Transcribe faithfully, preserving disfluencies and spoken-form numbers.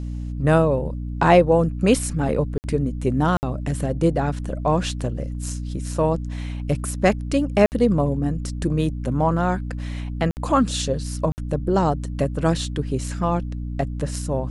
"No, I won't miss my opportunity now as I did after Austerlitz," he thought, expecting every moment to meet the monarch and conscious of the blood that rushed to his heart at the thought.